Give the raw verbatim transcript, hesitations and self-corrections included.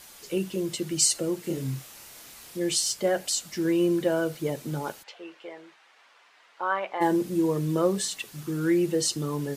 aching to be spoken, your steps dreamed of yet not taken. I am your most grievous moment.